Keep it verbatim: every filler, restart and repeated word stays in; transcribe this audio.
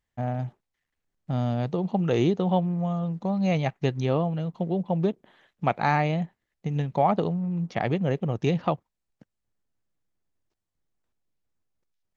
À, ờ, tôi cũng không để ý, tôi không ờ, có nghe nhạc Việt nhiều không nên không cũng không biết mặt ai ấy. Nên, nên có tôi cũng chả biết người đấy có nổi tiếng hay không.